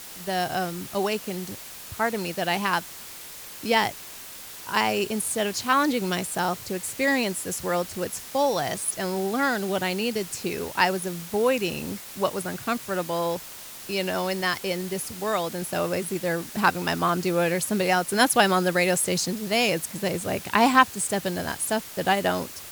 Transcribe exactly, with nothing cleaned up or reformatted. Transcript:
the um, awakened part of me that I have. Yet, I, instead of challenging myself to experience this world to its fullest and learn what I needed to, I was avoiding what was uncomfortable, you know, in that, in this world. And so I was either having my mom do it or somebody else. And that's why I'm on the radio station today, is because I was like, I have to step into that stuff that I don't